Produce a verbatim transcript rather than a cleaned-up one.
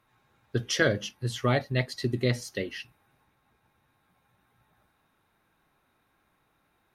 The church is right next to the gas station.